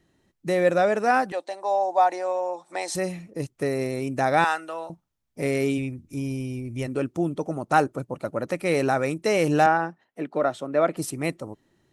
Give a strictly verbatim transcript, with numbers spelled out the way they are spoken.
De verdad, verdad, yo tengo varios meses este, indagando eh, y, y viendo el punto como tal, pues porque acuérdate que la veinte es la, el corazón de Barquisimeto.